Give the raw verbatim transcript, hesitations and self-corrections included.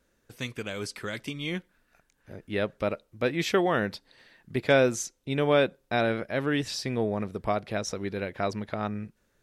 think that I was correcting you. Uh, yep, but but you sure weren't. Because, you know what? Out of every single one of the podcasts that we did at Cosmicon,